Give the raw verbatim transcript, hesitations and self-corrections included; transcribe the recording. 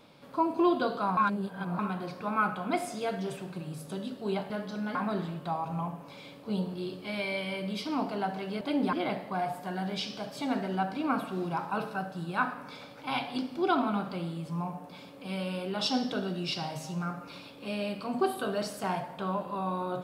Concludo con il nome del tuo amato Messia Gesù Cristo, di cui aggiorniamo il ritorno. Quindi eh, diciamo che la preghiera è questa: la recitazione della prima sura Al-Fatiha e il puro monoteismo, eh, la centododicesima. E con questo versetto oh,